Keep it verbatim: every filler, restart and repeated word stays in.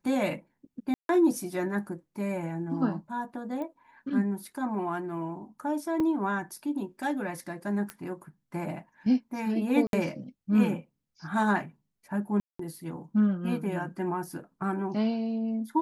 て、で、毎日じゃなくて、あの、はい。パートで、うん。あの、しかも、あの、会社には月にいっかいぐらいしか行かなくてよくって、え、で、最家で、高ですね。うん。ええ、はい、最高なんですよ。うんう家でやっんてます。あの、うん。えー。